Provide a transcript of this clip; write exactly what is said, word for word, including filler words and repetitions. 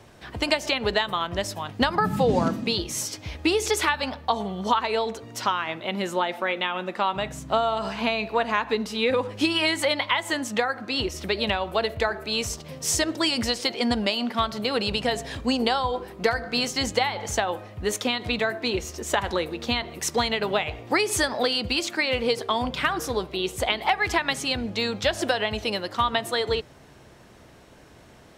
I think I stand with them on this one. Number four, Beast. Beast is having a wild time in his life right now in the comics. Oh, Hank, what happened to you? He is in essence Dark Beast, but you know, what if Dark Beast simply existed in the main continuity, because we know Dark Beast is dead, so this can't be Dark Beast, sadly. We can't explain it away. Recently, Beast created his own Council of Beasts, and every time I see him do just about anything in the comments lately,